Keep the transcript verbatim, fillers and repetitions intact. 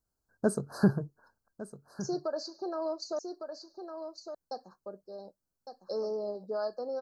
Eso, eso. Sí, por eso es que no soy, sí, por eso es que no soy dietas, porque eh, yo he tenido